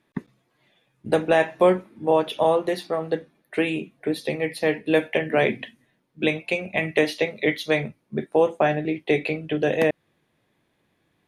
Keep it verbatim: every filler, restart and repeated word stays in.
The blackbird watch all this from the tree, twisting its head left and right, blinking and testing its wing, before finally taking to the air.